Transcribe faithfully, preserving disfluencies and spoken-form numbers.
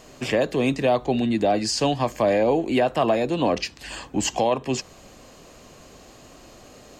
projeto entre a comunidade São Rafael e Atalaia do Norte. Os corpos